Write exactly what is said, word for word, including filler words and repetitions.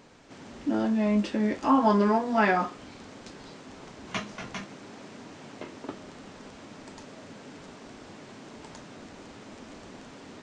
Now I'm going to, oh, I'm on the wrong layer.